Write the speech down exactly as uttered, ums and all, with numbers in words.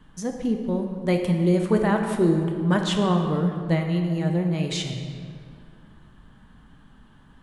As a people, they can live without food much longer than any other nation.